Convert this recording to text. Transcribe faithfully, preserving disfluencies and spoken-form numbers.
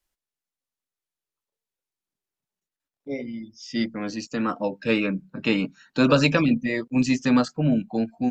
Eh, Sí, como un sistema, ok, en- ok. Entonces, básicamente, un sistema es como un conjunto